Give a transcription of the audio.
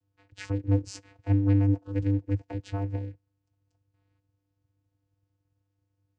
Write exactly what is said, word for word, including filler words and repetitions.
Treatments in women living with H I V.